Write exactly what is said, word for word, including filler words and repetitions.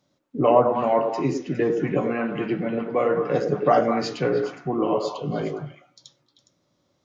Lord North is today predominantly remembered as the Prime Minister who lost America.